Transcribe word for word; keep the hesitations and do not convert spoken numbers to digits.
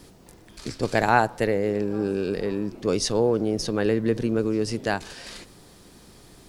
il tuo carattere, il, il, i tuoi sogni, insomma le, le prime curiosità.